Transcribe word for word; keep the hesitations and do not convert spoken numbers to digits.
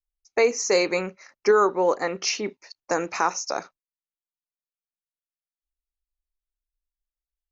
Space-saving, durable and cheap than pasta.